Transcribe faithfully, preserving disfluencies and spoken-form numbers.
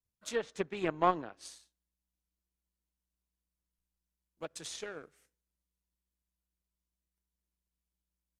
just to be among us, but to serve.